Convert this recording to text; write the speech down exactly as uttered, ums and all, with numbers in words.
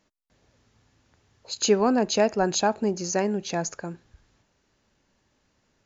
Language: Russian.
с чего начать ландшафтный дизайн участка